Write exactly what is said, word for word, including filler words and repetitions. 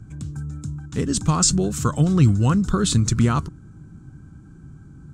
It is possible for only one person to be operating.